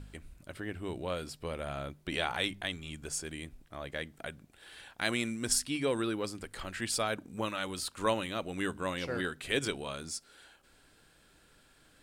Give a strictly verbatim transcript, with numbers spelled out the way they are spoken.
I forget who it was, but uh, but yeah, I, I need the city. Like I, I I mean, Muskego really wasn't the countryside when I was growing up. When we were growing sure. up, when we were kids, it was.